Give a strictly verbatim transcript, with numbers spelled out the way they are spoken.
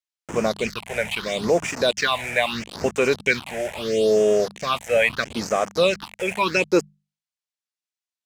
până când să punem ceva în loc și de aceea ne-am hotărât pentru o fază etapizată. Încă o dată